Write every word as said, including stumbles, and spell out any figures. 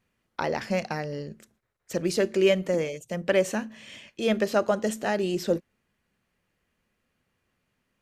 a la ge- al servicio al cliente de esta empresa y empezó a contestar y hizo